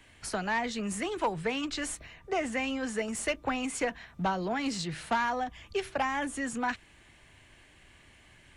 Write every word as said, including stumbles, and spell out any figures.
Personagens envolventes, desenhos em sequência, balões de fala e frases marcantes.